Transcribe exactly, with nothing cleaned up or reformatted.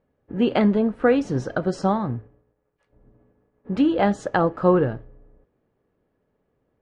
The ending phrases of a song. D S L Coda.